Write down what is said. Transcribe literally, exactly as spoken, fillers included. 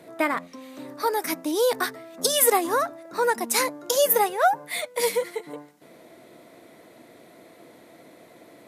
たら、ほのかっていいよ、あ、言いづらいよ、ほのかちゃん言いづらいよ